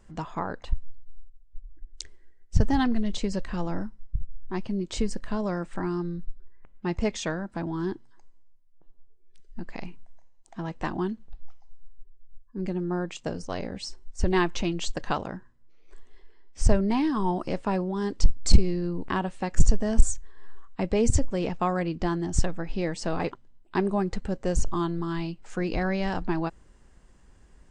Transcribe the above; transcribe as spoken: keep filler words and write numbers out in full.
the heart. So then I'm going to choose a color. I can choose a color from my picture if I want. Okay, I like that one. I'm going to merge those layers. So now I've changed the color. So now if I want to add effects to this, I basically have already done this over here. So I, I'm going to put this on my free area of my web.